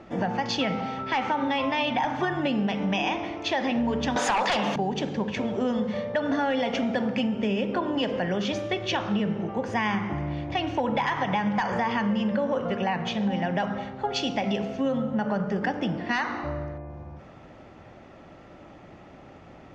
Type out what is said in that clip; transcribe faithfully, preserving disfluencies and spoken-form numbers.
và phát triển, Hải Phòng ngày nay đã vươn mình mạnh mẽ, trở thành một trong sáu thành phố trực thuộc Trung ương, đồng thời là trung tâm kinh tế, công nghiệp và logistics trọng điểm của quốc gia. Thành phố đã và đang tạo ra hàng nghìn cơ hội việc làm cho người lao động, không chỉ tại địa phương mà còn từ các tỉnh khác.